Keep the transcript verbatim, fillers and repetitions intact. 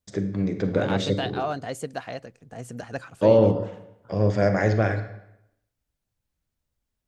تبني تبدأ عشان نفسك. انت اه انت عايز تبدا حياتك، انت عايز تبدا حياتك حرفيا يعني. اه اه فاهم، عايز بقى